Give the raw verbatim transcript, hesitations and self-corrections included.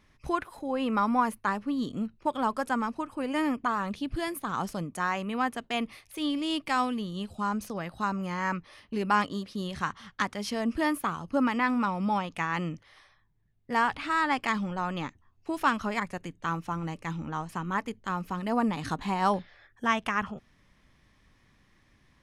พูดคุยเม้ามอยสไตล์ผู้หญิงพวกเราก็จะมาพูดคุยเรื่องต่างๆที่เพื่อนสาวสนใจไม่ว่าจะเป็นซีรีส์เกาหลีความสวยความงามหรือบาง อี พี ค่ะอาจจะเชิญเพื่อนสาวเพื่อมานั่งเม้ามอยกันแล้วถ้ารายการของเราเนี่ยผู้ฟังเขาอยากจะติดตามฟังรายการของเราสามารถติดตามฟังได้วันไหนคะแพลวรายการของ